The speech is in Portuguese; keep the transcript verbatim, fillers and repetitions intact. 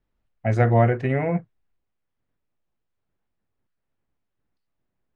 Mas agora eu tenho.